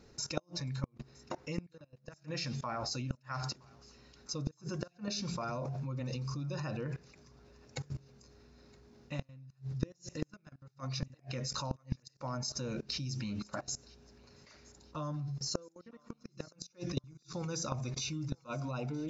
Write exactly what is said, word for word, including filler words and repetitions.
skeleton code in the definition file so you don't have to. So this is the definition file, and we're going to include the header. And this is a member function that gets called in response to keys being pressed. Um, so we're going to quickly demonstrate the usefulness of the QDebug library